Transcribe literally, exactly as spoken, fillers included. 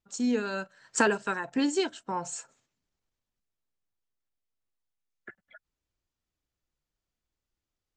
Petit, euh, ça leur ferait plaisir, je pense.